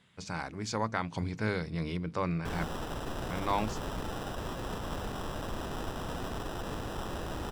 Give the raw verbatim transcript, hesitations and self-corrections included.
ศาสตร์วิศวกรรมคอมพิวเตอร์อย่างนี้เป็นต้นนะครับน้อง